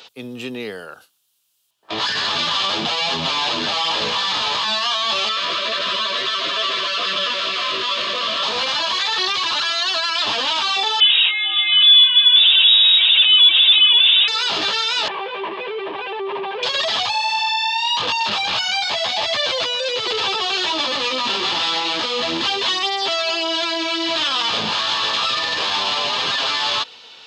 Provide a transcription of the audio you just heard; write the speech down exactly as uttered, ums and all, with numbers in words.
engineer.